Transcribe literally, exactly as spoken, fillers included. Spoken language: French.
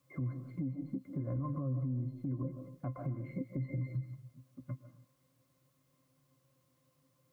sous stylistique de la Lamborghini Silhouette après l'échec de celle-ci.